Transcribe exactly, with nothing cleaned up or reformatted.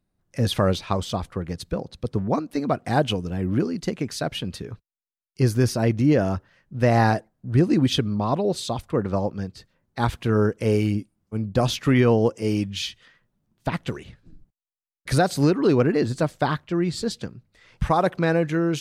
as far as how software gets built. But the one thing about Agile that I really take exception to is this idea that really we should model software development after a industrial age factory. Because that's literally what it is. It's a factory system. Product managers